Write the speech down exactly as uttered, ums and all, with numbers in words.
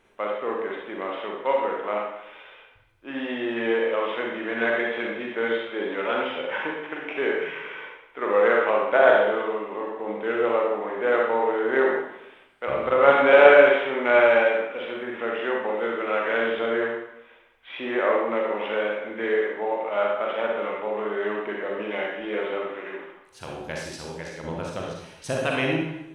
pastor que estima el seu poble, clar. I el sentiment en aquest sentit és d'enyorança, perquè trobaré a faltar el, el context de la comunitat, el poble de Déu. Per altra banda, és una satisfacció poder donar gràcies a Déu si alguna cosa de bo ha passat en el poble de Déu que camina aquí a Sant Feliu. Segur que sí, segur que sí, que moltes coses. Certament,